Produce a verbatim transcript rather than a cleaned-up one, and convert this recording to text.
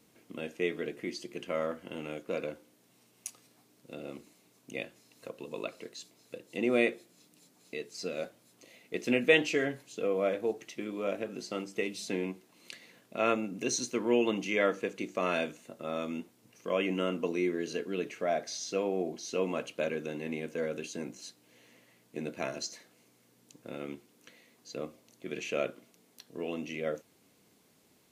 my favorite acoustic guitar, and I've got a um, yeah, a couple of electrics. But anyway, it's uh, it's an adventure, so I hope to uh, have this on stage soon. Um, this is the Roland G R fifty-five. Um, for all you non-believers, it really tracks so, so much better than any of their other synths in the past. Um, so give it a shot. Roland G R.